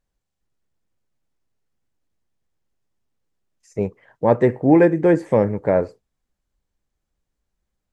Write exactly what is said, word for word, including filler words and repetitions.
Sim. Um water cooler de dois fãs, no caso.